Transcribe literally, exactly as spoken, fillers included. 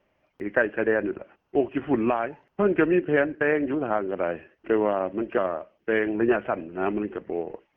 ใกล้ชายแดนนี่แหละโอ้ขี้ฝุ่นหลายเพิ่นก็มีแผนแปลงอยู่ทางก็ได้แต่ว่ามันก็แปลงระยะสั้นนะมันก็บ่